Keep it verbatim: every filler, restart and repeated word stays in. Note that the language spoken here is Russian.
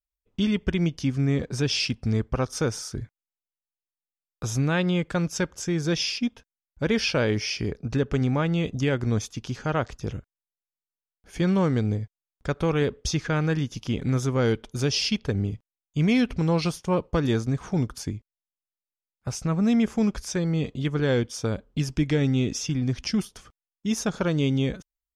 или примитивные защитные процессы. Знание концепции защит решающее для понимания диагностики характера. Феномены, которые психоаналитики называют защитами, имеют множество полезных функций. Основными функциями являются избегание сильных чувств и сохранение